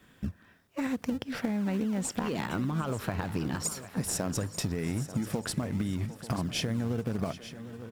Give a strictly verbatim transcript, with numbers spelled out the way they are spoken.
Yeah, thank you for inviting us back. Yeah, mahalo for having us. It sounds like today you folks might be um, sharing a little bit about